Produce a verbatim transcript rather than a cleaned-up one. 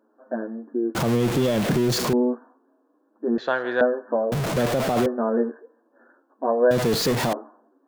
and to community and preschool is one reason for better public knowledge on where to seek help.